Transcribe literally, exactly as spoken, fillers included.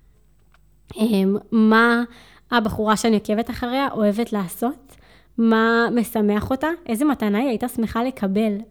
מה הבחורה שאני עוקבת אחריה אוהבת לעשות, מה משמח אותה, איזה מתנה היא הייתה שמחה לקבל